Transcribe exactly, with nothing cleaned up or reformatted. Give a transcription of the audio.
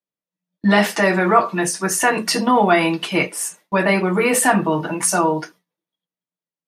Leftover Rocknes were sent to Norway in kits, where they were reassembled and sold.